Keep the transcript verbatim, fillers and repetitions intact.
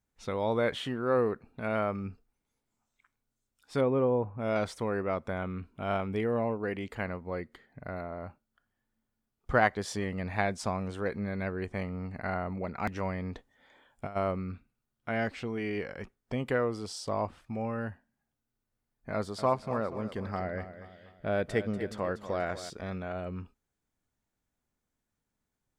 So All That She Wrote. Um, so a little uh, story about them. Um, they were already kind of like uh, practicing and had songs written and everything um, when I joined. Um, I actually, I think I was a sophomore. I was a sophomore at Lincoln High, uh, taking guitar class, and um,